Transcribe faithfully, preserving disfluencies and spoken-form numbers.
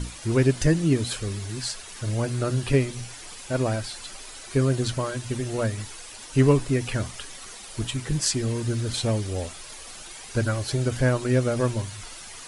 He waited ten years for release, and when none came, at last, feeling his mind giving way, he wrote the account, which he concealed in the cell wall, denouncing the family of Evrémonde,